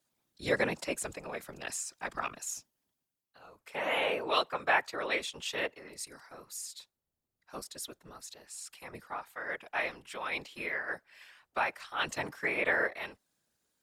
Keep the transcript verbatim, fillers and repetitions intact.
you're going to take something away from this. I promise. Okay, welcome back to Relationshit. It is your host, hostess with the mostest, Cami Crawford. I am joined here by content creator and